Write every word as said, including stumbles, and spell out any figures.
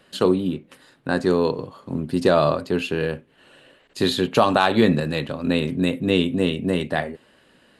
受益，那就嗯比较就是就是撞大运的那种那那那那那一代人。